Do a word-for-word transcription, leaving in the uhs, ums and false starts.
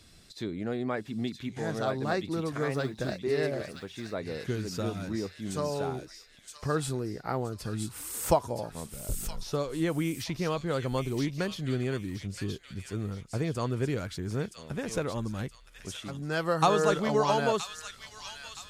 too. You know, you might meet people yes, and I like, like little girls like that. Yeah, but she's like a, good, she's a good real human so, size. Personally, I want to tell you, fuck off. Not bad, so yeah, we she came up here like a month ago. We mentioned you in the interview. You can see it. It's in the. I think it's on the video actually, isn't it? I think I said it on the mic. I've never heard. I was like, we were almost.